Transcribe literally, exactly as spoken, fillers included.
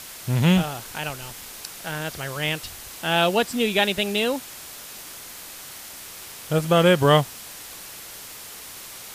Mm-hmm. Uh, I don't know. Uh, that's my rant. Uh, what's new? You got anything new? That's about it, bro.